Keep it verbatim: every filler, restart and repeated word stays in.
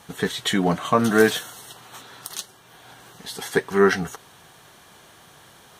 The fifty-two one hundred is the thick version.